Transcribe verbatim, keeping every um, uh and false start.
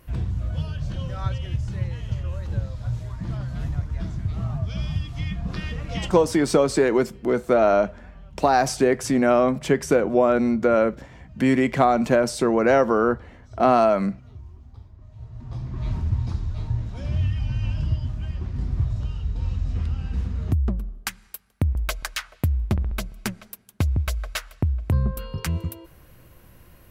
It's closely associated with with uh, plastics, you know, chicks that won the beauty contests or whatever. Um,